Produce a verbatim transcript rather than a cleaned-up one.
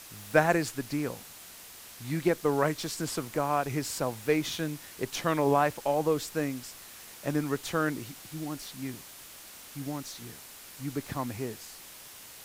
That is the deal. You get the righteousness of God, his salvation, eternal life, all those things. And in return, he, he wants you. He wants you. You become his.